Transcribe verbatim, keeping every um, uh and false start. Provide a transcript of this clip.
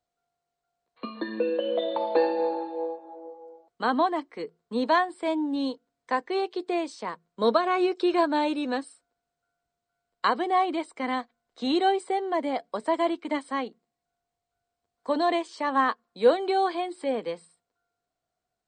まもなくにばん線に各駅停車茂原行きが参ります。危ないですから黄色い線までお下がりください。この列車はよん両編成です。